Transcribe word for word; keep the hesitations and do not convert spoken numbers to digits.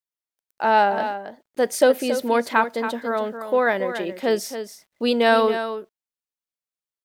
uh, that Sophie's more tapped into her own core energy, because we know